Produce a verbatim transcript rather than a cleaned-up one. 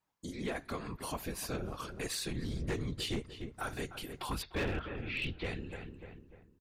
Il y a comme professeur et se lie d'amitié avec Prosper Giquel.